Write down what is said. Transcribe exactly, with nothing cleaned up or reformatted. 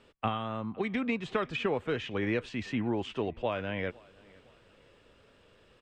Um, we do need to start the show officially. The F C C rules still apply. Now you got